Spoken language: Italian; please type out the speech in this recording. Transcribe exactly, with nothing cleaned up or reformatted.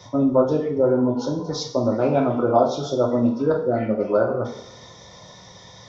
coinvolgere delle emozioni che secondo lei hanno prevalso sulla cognitiva creando le guerre?